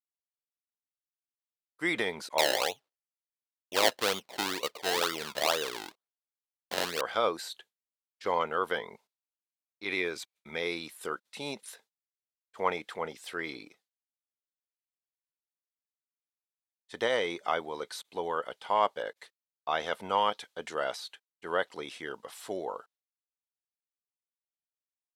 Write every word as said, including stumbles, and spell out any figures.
Greetings all. Welcome to Aquarian Diary. I'm your host, John Irving. It is May thirteenth, twenty twenty-three. Today I will explore a topic I have not addressed directly here before.